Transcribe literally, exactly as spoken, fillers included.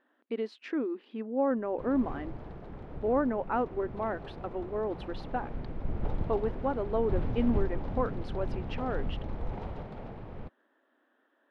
It is true he wore no ermine, bore no outward marks of a world's respect, but with what a load of inward importance was he charged!